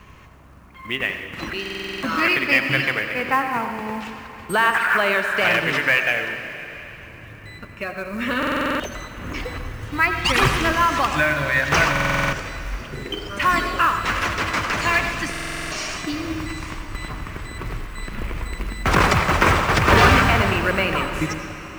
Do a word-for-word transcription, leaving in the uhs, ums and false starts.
भी जाएंगे फिर गेम करके बैठे था वो लास्ट प्लेयर स्टैंडिंग अभी भी बैठा है वो अब क्या करूं my face alarm bot learn हो यार turn up turn to one enemy remaining